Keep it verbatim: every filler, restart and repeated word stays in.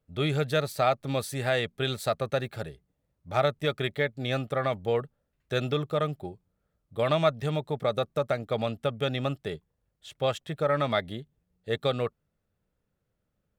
ଦୁଇହଜାର ସାତ ମସିହା ଏପ୍ରିଲ ସାତ ତାରିଖରେ ଭାରତୀୟ କ୍ରିକେଟ୍ ନିୟନ୍ତ୍ରଣ ବୋର୍ଡ ତେନ୍ଦୁଲ୍‌କରଙ୍କୁ ଗଣମାଧ୍ୟମକୁ ପ୍ରଦତ୍ତ ତାଙ୍କ ମନ୍ତବ୍ୟ ନିମନ୍ତେ ସ୍ପଷ୍ଟୀକରଣ ମାଗି ଏକ ନୋ ।